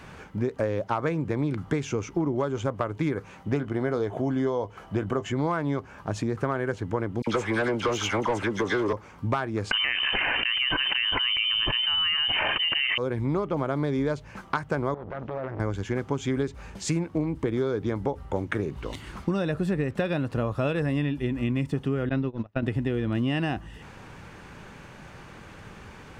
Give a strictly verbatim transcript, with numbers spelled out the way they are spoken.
de, eh, a veinte mil pesos uruguayos a partir del primero de julio del próximo año. Así de esta manera se pone punto final entonces a un conflicto que duró varias. No tomarán medidas hasta no agotar todas las negociaciones posibles sin un periodo de tiempo concreto. Una de las cosas que destacan los trabajadores, Daniel, en, en esto estuve hablando con bastante gente hoy de mañana,